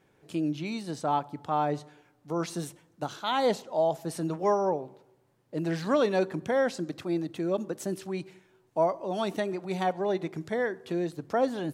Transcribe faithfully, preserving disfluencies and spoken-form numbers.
King Jesus occupies versus the highest office in the world. And there's really no comparison between the two of them, but since we are, the only thing that we have really to compare it to is the presidency